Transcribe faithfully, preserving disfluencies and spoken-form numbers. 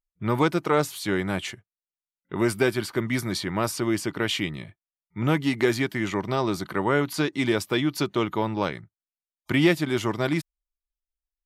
Но в этот раз все иначе. В издательском бизнесе массовые сокращения. Многие газеты и журналы закрываются или остаются только онлайн. Приятели журналистов